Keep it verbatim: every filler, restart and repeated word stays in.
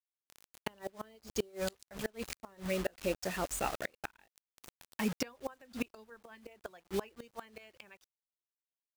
and I wanted to do a really fun rainbow cake to help celebrate that. I don't want them to be over blended, but like lightly blended, and I